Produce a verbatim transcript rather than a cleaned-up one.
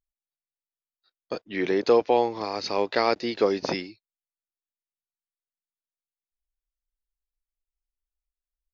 不如你都幫下手加啲句子